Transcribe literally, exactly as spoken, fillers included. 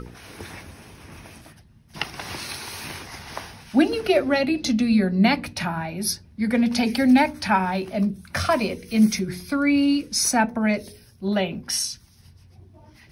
When you get ready to do your neckties, you're going to take your necktie and cut it into three separate lengths.